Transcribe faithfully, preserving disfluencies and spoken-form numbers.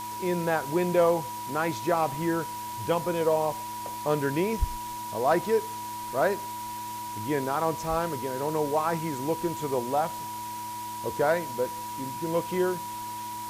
in that window. Nice job here, dumping it off underneath. I like it, right? Again, not on time. Again, I don't know why he's looking to the left, okay? But you can look here.